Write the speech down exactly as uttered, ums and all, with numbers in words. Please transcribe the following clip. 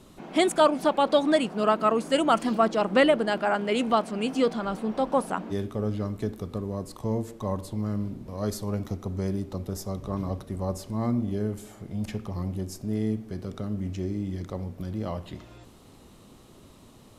Հենց կառուցապատողներից նորակառույցներում արդեն վաճառվել է բնակարանների վաթսունից յոթանասուն տոկոսը։ Երկարաժամկետ կտրվածքով կարծում եմ այս օրենքը կբերի տնտեսական ակտիվացման եւ ինչը կհանգեցնի պետական բյուջեի եկամուտների աճի։